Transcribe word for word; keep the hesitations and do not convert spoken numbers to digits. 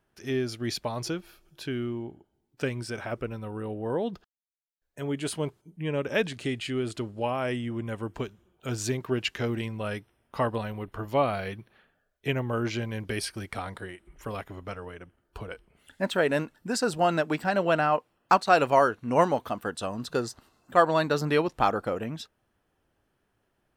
is responsive to things that happen in the real world. And we just want, you know, to educate you as to why you would never put a zinc-rich coating like Carboline would provide in immersion in basically concrete, for lack of a better way to put it. That's right. And this is one that we kind of went out outside of our normal comfort zones because Carboline doesn't deal with powder coatings.